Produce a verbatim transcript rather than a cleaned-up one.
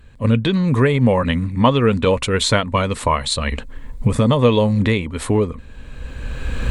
On a dim grey morning, mother and daughter sat by the fireside, with another long day before them.